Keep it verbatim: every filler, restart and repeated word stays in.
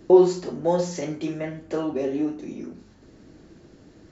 holds the most sentimental value to you?